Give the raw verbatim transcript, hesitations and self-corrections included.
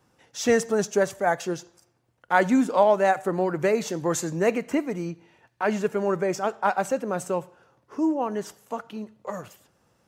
shin splints, stress fractures. I use all that for motivation versus negativity. I use it for motivation. I, I, I said to myself, who on this fucking earth